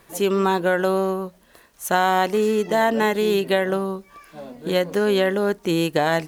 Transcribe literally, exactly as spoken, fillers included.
ಸಿಂಹಗಳು ಸಾಲಿದ ನರಿಗಳು ಎದ್ದು ಎಳುತ್ತೀಗ